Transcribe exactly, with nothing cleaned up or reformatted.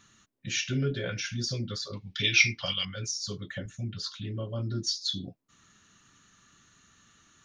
Ich stimme der Entschließung des Europäischen Parlaments zur Bekämpfung des Klimawandels zu.